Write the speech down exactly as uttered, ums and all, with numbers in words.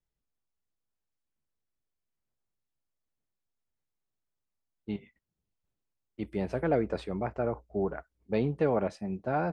Y, y piensa que la habitación va a estar oscura. Veinte horas sentada